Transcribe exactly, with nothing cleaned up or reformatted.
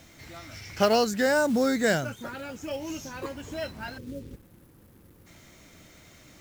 Tarozga ham, bo'yiga ham. Sariq shu, uni sariqni shu,